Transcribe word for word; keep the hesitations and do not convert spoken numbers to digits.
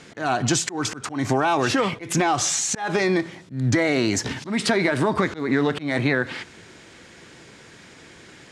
uh, just stores for twenty-four hours. Sure. It's now seven days. Let me tell you guys real quickly what you're looking at here.